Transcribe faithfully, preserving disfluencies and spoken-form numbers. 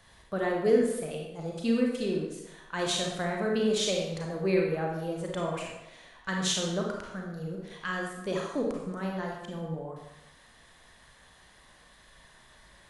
But I will say that if you refuse, I shall forever be ashamed and aweary of ye as a daughter, and shall look upon you as the hope of my life no more.